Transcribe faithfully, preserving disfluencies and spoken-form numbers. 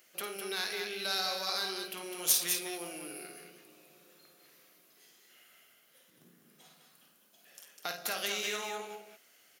إلا وأنتم مسلمون. التغيير